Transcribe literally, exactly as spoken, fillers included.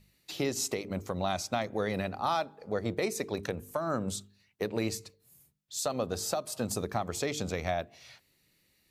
his statement from last night, where in an odd, where he basically confirms at least some of the substance of the conversations they had.